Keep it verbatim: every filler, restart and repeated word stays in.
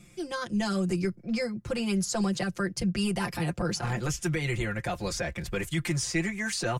do you not know that you're you're putting in so much effort to be that kind of person? All right, let's debate it here in a couple of seconds. But if you consider yourself